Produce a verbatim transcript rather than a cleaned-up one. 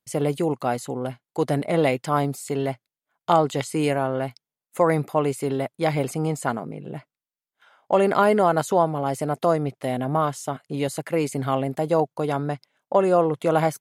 kansainväliselle julkaisulle, kuten L A Timesille, Al Jazeeralle, Foreign Policylle ja Helsingin Sanomille. Olin ainoana suomalaisena toimittajana maassa, jossa kriisinhallintajoukkojamme oli ollut jo lähes